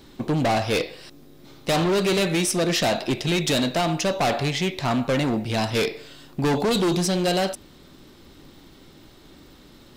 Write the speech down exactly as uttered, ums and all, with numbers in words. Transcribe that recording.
कुटुंब आहे. त्यामुळे गेल्या वीस वर्षात इथली जनता आमच्या पाठीशी ठामपणे उभी आहे. गोकुळ दूध संघाला